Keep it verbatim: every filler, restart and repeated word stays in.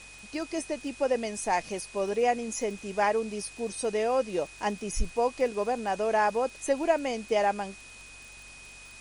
Advirtió que este tipo de mensajes podrían incentivar un discurso de odio. Anticipó que el gobernador Abbott seguramente hará man